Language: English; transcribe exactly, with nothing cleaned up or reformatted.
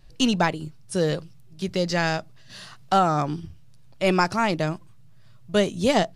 anybody to get that job, um, and my client don't. But yeah,